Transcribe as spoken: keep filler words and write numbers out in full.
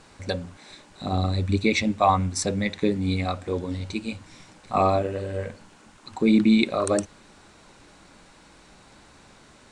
मतलब application form submit करनी है आप लोगों ने, ठीक है। और कोई भी गलती